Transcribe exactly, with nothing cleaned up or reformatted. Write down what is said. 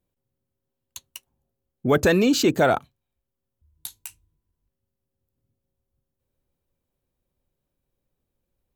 Watannin shekara.